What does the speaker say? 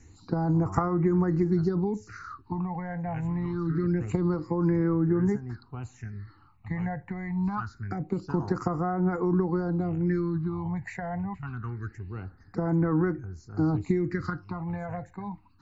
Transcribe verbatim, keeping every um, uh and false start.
Tan Kaudi Majigabut, Unoyanani, Ujuni Kemekone, Ujunik, Kinatuina, Apicotecaranga, Uloyanani, Ujumixano, Tan Rick, Kiutikatang Nerako.